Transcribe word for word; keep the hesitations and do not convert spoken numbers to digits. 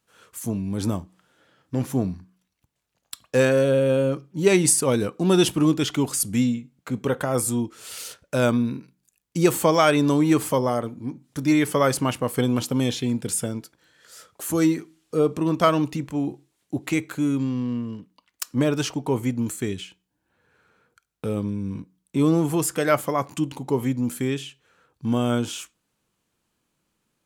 fumo, mas não, não fumo. Uh, e é isso, olha, uma das perguntas que eu recebi, que por acaso um, ia falar e não ia falar, poderia falar isso mais para a frente, mas também achei interessante, que foi, uh, perguntaram-me tipo, o que é que hum, merdas que o Covid me fez. Um, eu não vou se calhar falar tudo que o Covid me fez, mas